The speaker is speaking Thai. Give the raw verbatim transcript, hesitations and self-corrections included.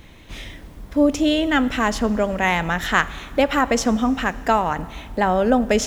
ผู้ที่นำพาชมโรงแรมอะค่ะได้พาไปชมห้องพักก่อนแล้วลงไป